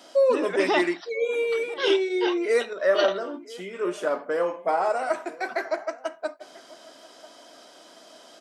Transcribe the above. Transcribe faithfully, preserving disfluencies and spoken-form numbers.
Uh, não tem aquele... Ela não tira o chapéu para...